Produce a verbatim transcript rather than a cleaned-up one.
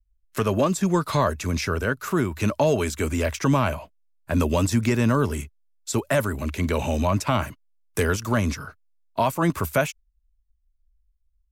For the ones who work hard to ensure their crew can always go the extra mile, and the ones who get in early so everyone can go home on time, there's Grainger, offering professional